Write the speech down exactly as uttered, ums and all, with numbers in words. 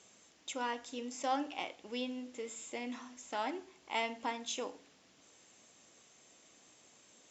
Quah Kim Song Edwin Tessensohn and Pan Shou